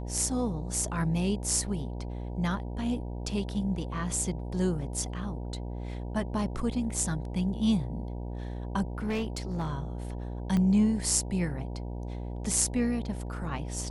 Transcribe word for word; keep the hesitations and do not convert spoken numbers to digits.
Souls are made sweet not by taking the acid fluids out, but by putting something in. A great love, a new spirit, the Spirit of Christ.